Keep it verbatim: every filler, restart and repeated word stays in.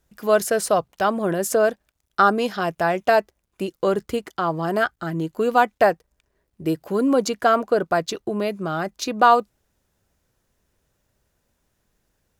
एक वर्स सोंपता म्हणसर आमी हाताळटात तीं अर्थीक आव्हानां आनीकूय वाडटात देखून म्हजी काम करपाची उमेद मात्शी बावता.